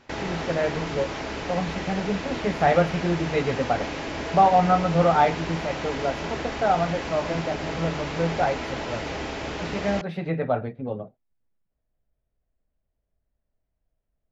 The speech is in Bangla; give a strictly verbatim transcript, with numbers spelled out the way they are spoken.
স্ক্যানারে ঢুকলো, তখন সেখানে কিন্তু সে সাইবার সিকিউরিটি পেয়ে যেতে পারে, বা অন্যান্য ধরো আইটি যে সেক্টরগুলো আছে, প্রত্যেকটা আমাদের সরকারি চাকরিগুলো সবগুলো তো আইটি সেক্টর আছে, তো সেখানে তো সে যেতে পারবে, কি বলো?